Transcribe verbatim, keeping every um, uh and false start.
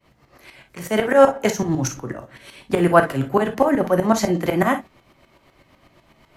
El cerebro es un músculo y al igual que el cuerpo lo podemos entrenar